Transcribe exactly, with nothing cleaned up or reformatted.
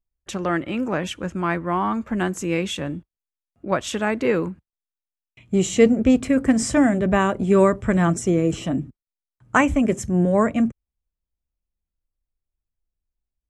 to learn English with my wrong pronunciation. What should I do? You shouldn't be too concerned about your pronunciation. I think it's more important